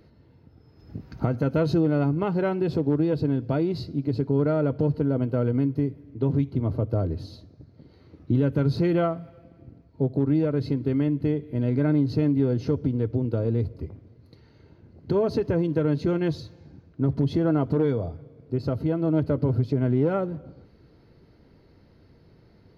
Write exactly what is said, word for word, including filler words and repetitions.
al tratarse de una de las más grandes ocurridas en el país y que se cobraba a la postre, lamentablemente, dos víctimas fatales. Y la tercera, ocurrida recientemente en el gran incendio del shopping de Punta del Este. Todas estas intervenciones nos pusieron a prueba, desafiando nuestra profesionalidad